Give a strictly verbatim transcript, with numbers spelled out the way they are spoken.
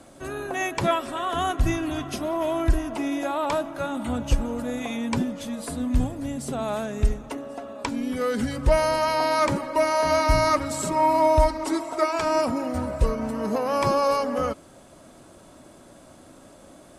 कहाँ दिल छोड़ दिया, कहाँ छोड़े इन जिस्मों में साए, यही बार बार सोचता हूँ तन्हा मैं।